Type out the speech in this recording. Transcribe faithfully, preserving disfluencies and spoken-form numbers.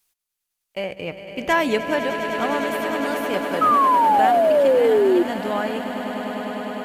E, e, bir daha yaparım ama mesela nasıl yaparım? Ben bir kere yine doğaya